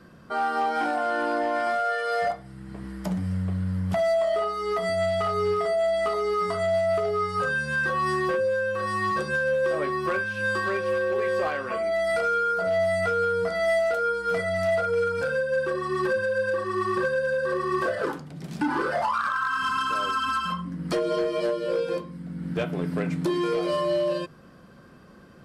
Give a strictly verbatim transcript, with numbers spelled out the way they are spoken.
Definitely French police siren.